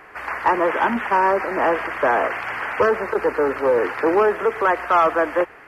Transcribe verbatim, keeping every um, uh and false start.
and as untied and as the stars. Well, just look at those words. The words look like Carl Van Vechten.